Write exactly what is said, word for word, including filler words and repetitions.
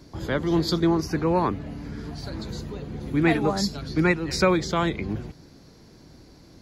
If everyone suddenly wants to go on. We made it look, we made it look so exciting.